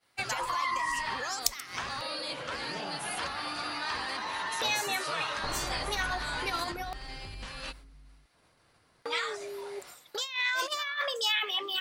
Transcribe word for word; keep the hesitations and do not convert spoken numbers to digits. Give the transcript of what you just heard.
Just like this. Roll Tide. Meow, meow, meow, meow.